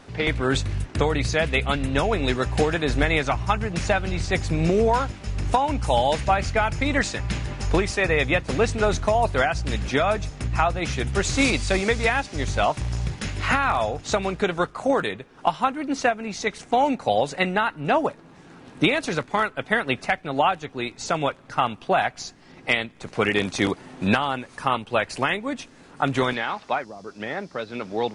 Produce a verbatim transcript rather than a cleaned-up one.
Papers, authorities said they unknowingly recorded as many as one hundred seventy-six more phone calls by Scott Peterson. Police say they have yet to listen to those calls. They're asking the judge how they should proceed. So you may be asking yourself how someone could have recorded one hundred seventy-six phone calls and not know it. The answer is apparently technologically somewhat complex. And to put it into non-complex language, I'm joined now by Robert Mann, president of World